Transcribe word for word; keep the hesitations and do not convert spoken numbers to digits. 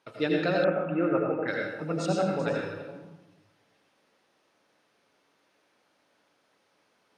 I en cada campió de pòquer, començant amb Morell.